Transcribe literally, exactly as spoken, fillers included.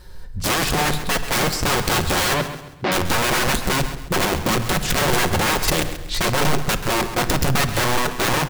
যে সমস্ত ক্যান্সারটা জল বা জলাবস্থা এবং বিদ্যুৎ সংযোগ রয়েছে সেগুলো আপনার অতিথিদের জন্য